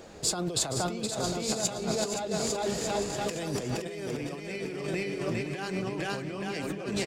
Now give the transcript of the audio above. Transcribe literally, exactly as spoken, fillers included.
Santos Artigas, treinta y tres, Río Negro, Negro, Urano, Colonia y Flores.